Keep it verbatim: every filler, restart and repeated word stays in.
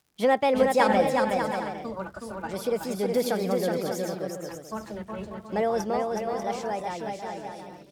Je m'appelle Moti Arbel. Je suis le fils de deux survivants de l'Holocauste. Malheureusement, la Shoah est arrivée.